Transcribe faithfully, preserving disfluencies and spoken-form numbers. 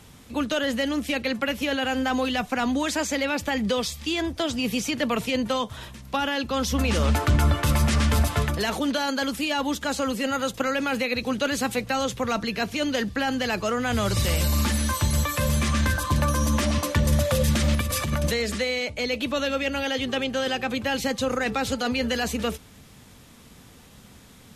Agricultores denuncia que el precio del arándano y la frambuesa se eleva hasta el doscientos diecisiete por ciento para el consumidor. La Junta de Andalucía busca solucionar los problemas de agricultores afectados por la aplicación del plan de la Corona Norte. Desde el equipo de gobierno en el Ayuntamiento de la capital se ha hecho repaso también de la situación